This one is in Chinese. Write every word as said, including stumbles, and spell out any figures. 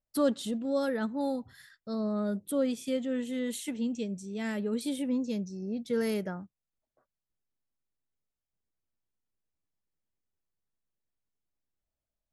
做直播，然后呃做一些就是视频剪辑呀、游戏视频剪辑之类的。